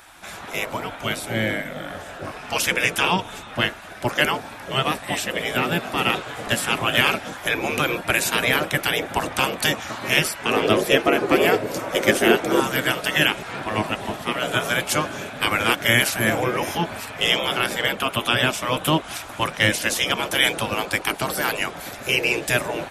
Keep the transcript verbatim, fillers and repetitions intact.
y bueno, pues eh, posibilitado, pues, ¿por qué no?, nuevas posibilidades para desarrollar el mundo empresarial que tan importante es para Andalucía y para España, y que se haga desde Antequera con los responsables del derecho. La verdad que es eh, un lujo y un agradecimiento total y absoluto, porque se siga manteniendo durante catorce años ininterrumpido